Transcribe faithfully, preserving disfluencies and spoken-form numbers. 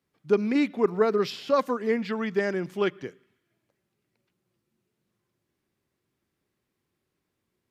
The meek would rather suffer injury than inflict it.